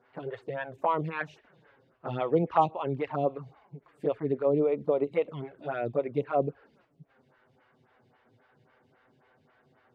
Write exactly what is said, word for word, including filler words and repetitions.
to understand farm hash. Uh, ring pop on GitHub. Feel free to go to it. Go to it on. Uh, go to GitHub.